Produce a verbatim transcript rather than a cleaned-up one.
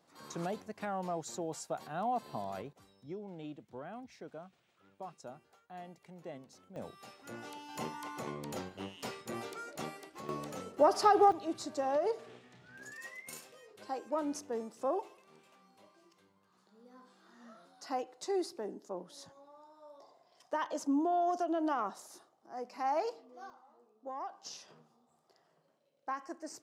To make the caramel sauce for our pie, you'll need brown sugar, butter and condensed milk. What I want you to do, take one spoonful, take two spoonfuls. That is more than enough, okay? Watch. Back of the spoon.